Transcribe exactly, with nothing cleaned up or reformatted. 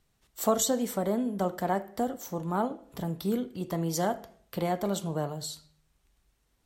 Força diferent del caràcter formal, tranquil i tamisat creat a les novel·les.